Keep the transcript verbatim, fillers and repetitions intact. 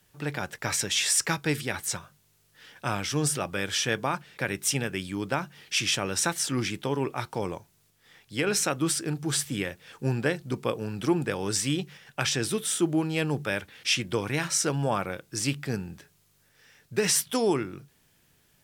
A plecat ca să-și scape viața. A ajuns la Beersheba, care ține de Iuda, și și-a lăsat slujitorul acolo. El s-a dus în pustie, unde, după un drum de o zi, a șezut sub un ienuper și dorea să moară, zicând: Destul!